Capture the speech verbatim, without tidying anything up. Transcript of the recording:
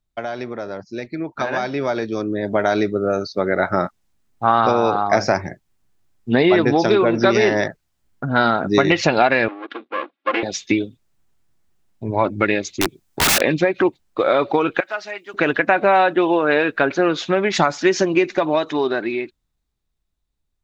बड़ाली brothers, लेकिन वो है ना। कव्वाली वाले जोन में है, बड़ाली ब्रदर्स वगैरह, हाँ। तो हाँ। ऐसा है। नहीं पंडित वो भी शंकर उनका जी भी। हैं। हाँ जी। पंडित संगारे है, वो तो बहुत बड़ी हस्ती है। बहुत बड़ी हस्ती है इनफैक्ट। कोलकाता साइड जो कलकत्ता का जो वो है कल्चर, उसमें भी शास्त्रीय संगीत का बहुत वो उधर ही है।